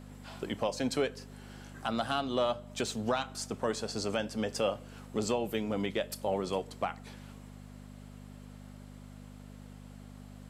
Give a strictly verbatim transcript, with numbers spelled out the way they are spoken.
that you pass into it. And the handler just wraps the processor's event emitter, resolving when we get our result back.